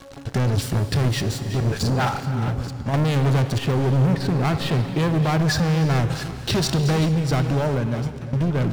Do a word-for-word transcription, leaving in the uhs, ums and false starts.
That is flirtatious. It was not. My man was at the show with me. I'd shake everybody's hand. I kiss the babies. I do all that now. I do that.